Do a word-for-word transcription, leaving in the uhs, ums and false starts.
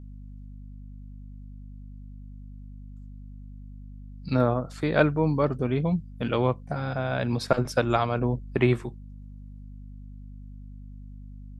آه، في ألبوم برضو ليهم اللي هو بتاع المسلسل اللي عملوه ريفو.